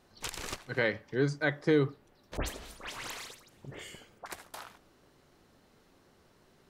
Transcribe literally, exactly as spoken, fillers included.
Okay, here's Act Two.